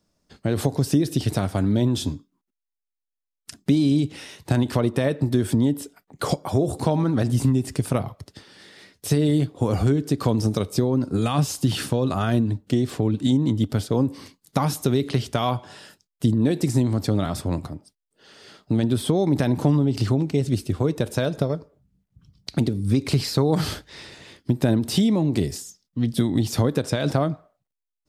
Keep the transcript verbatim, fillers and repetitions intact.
Weil du fokussierst dich jetzt auf einen Menschen. B, deine Qualitäten dürfen jetzt hochkommen, weil die sind jetzt gefragt. C, erhöhte Konzentration, lass dich voll ein, geh voll in, in die Person, dass du wirklich da die nötigsten Informationen rausholen kannst. Und wenn du so mit deinen Kunden wirklich umgehst, wie ich dir heute erzählt habe, wenn du wirklich so mit deinem Team umgehst, wie du, wie ich es heute erzählt habe,